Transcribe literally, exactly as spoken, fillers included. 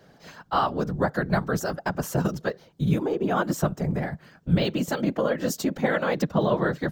Uh, with record numbers of episodes, but you may be onto something there. Maybe some people are just too paranoid to pull over if you're